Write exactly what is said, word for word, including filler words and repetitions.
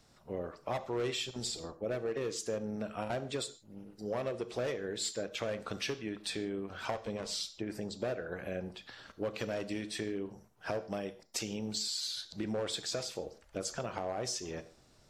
or operations or whatever it is, then I'm just one of the players that try and contribute to helping us do things better. And what can I do to help my teams be more successful? That's kind of how I see it.